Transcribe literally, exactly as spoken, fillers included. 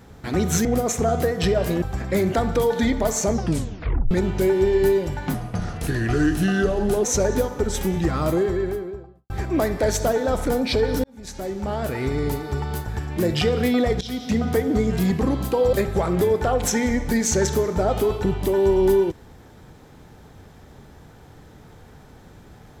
Analizzi una strategia e intanto ti passano tu mente. Ti leghi alla sedia per studiare, ma in testa hai la francese vista in mare. Leggi e rileggi, ti impegni di brutto e quando t'alzi ti sei scordato tutto.